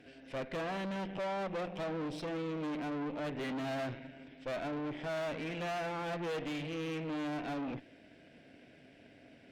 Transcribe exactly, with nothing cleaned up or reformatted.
فكان قاب قوسين أو أدنى فأوحى إلى عبده ما أوحى